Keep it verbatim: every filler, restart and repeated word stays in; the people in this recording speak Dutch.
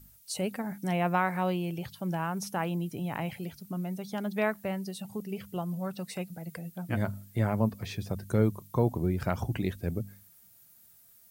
Zeker. Nou ja, waar haal je je licht vandaan? Sta je niet in je eigen licht op het moment dat je aan het werk bent? Dus een goed lichtplan hoort ook zeker bij de keuken. Ja, ja, ja, want als je staat te keuken, koken wil je graag goed licht hebben.